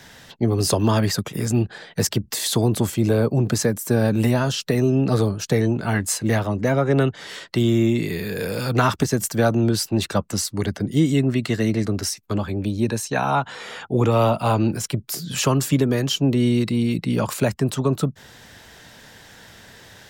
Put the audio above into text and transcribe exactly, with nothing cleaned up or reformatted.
Über Sommer habe ich so gelesen, es gibt so und so viele unbesetzte Lehrstellen, also Stellen als Lehrer und Lehrerinnen, die äh, nachbesetzt werden müssten. Ich glaube, das wurde dann eh irgendwie geregelt und das sieht man auch irgendwie jedes Jahr. Oder ähm, es gibt schon viele Menschen, die, die, die auch vielleicht den Zugang zu